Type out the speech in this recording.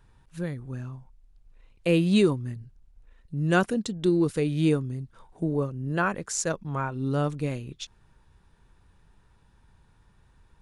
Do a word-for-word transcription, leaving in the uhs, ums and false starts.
Very well. A yeoman. Nothing to do with a yeoman who will not accept my love gauge.